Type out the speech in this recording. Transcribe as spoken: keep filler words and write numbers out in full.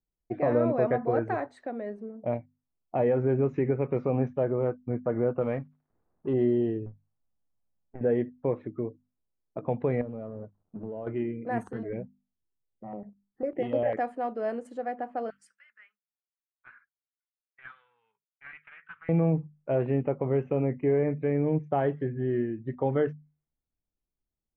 e falando Legal, é uma qualquer boa coisa. tática mesmo. É. Aí às vezes eu sigo essa pessoa no Instagram, no Instagram também. E, e daí, pô, fico acompanhando ela, né? Blog e Ah, Instagram. sim. É. E Certeza que é, até o final do ano você já vai estar falando super. e num, a gente tá conversando aqui, eu entrei num site de, de conversar